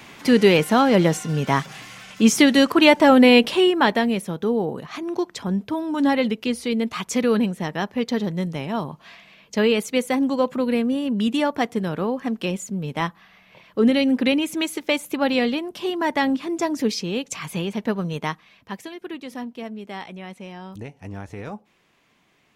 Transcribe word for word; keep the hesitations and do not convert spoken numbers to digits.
투두에서 열렸습니다. 이스트우드 코리아타운의 K마당에서도 한국 전통 문화를 느낄 수 있는 다채로운 행사가 펼쳐졌는데요. 저희 에스비에스 한국어 프로그램이 미디어 파트너로 함께했습니다. 오늘은 그래니 스미스 페스티벌이 열린 K마당 현장 소식 자세히 살펴봅니다. 박성일 프로듀서 함께합니다. 안녕하세요. 네, 안녕하세요.